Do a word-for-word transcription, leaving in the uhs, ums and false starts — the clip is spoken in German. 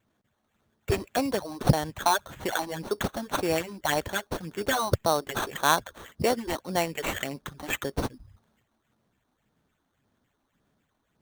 Den Änderungsantrag für einen substanziellen Beitrag zum Wiederaufbau des Irak werden wir uneingeschränkt unterstützen.